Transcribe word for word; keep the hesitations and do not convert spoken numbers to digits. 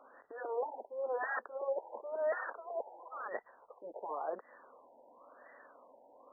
No, he cried.